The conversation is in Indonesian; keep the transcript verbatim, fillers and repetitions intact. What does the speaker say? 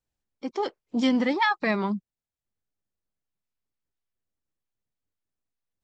Itu genrenya apa emang?